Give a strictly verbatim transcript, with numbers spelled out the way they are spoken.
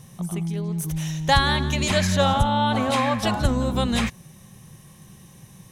als ik je danke wieder schon, ich hab schon genug von dem